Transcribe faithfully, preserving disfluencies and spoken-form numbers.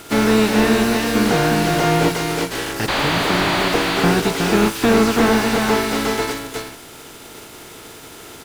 But it sure feels right.